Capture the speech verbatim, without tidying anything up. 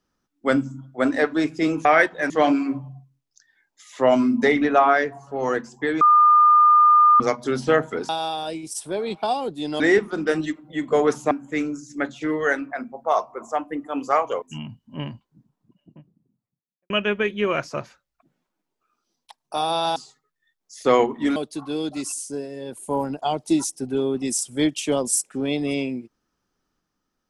when when everything started, and from from daily life or experience up to the surface. Uh, it's very hard, you know. Live, and then you, you go with some things mature and, and pop up, but something comes out of it. Mm, mm. What about you, Asaf? Uh, so, you know, to do this, uh, for an artist to do this virtual screening,